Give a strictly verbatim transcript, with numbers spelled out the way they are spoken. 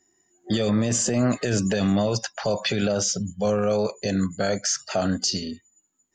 Wyomissing is the most populous borough in Berks County.